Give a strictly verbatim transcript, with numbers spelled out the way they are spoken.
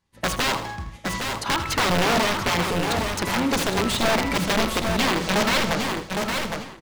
Let's go. Talk to a neural class agent to find a solution that could benefit you and